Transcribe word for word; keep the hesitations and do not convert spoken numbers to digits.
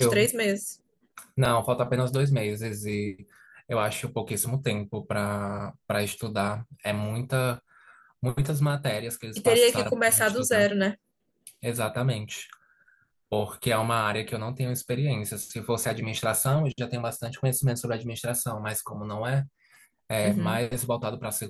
Três meses. Não, falta apenas dois meses e eu acho pouquíssimo tempo para para estudar. É muita, muitas matérias que eles E teria que passaram para começar do estudar. zero, né? Exatamente. Porque é uma área que eu não tenho experiência. Se fosse administração, eu já tenho bastante conhecimento sobre administração, mas como não é, é Uhum. mais voltado para